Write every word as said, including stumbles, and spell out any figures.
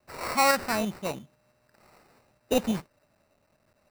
horrifying thing. If you